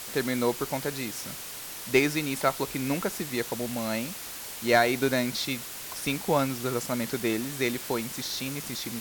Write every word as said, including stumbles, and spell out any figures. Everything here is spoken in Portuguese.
terminou por conta disso. Desde o início ela falou que nunca se via como mãe. E aí durante cinco anos do relacionamento deles, ele foi insistindo, insistindo,